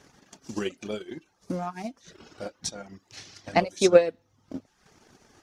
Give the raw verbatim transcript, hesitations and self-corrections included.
reglued. Right. But um, and, and if you were